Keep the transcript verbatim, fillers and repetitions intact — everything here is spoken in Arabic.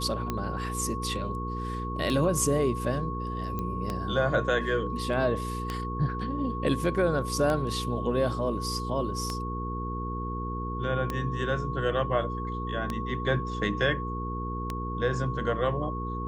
بصراحة ما حسيتش أوي، اللي هو ازاي فاهم يعني. لا هتعجبك. مش عارف. الفكرة نفسها مش مغرية خالص خالص. لا لا، دي دي لازم تجربها على فكرة، يعني دي بجد فايتاك، لازم تجربها.